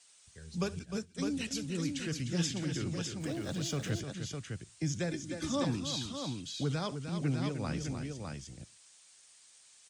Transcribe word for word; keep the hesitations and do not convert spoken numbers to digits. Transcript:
But the thing that's really trippy, yes, we do. But the thing that is so trippy, so trippy, is that it becomes without even realizing it.